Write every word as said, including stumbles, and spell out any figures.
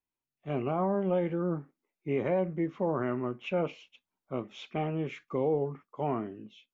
An hour later he had before him a chest of Spanish gold coins.